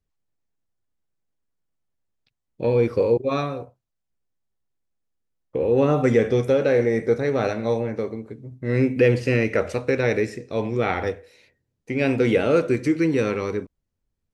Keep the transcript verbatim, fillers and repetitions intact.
Ôi khổ quá, khổ quá. Bây giờ tôi tới đây thì tôi thấy bà đang ôn này, tôi cũng cũng đem xe cặp sách tới đây để ôn với bà đây. Tiếng Anh tôi dở từ trước đến giờ rồi thì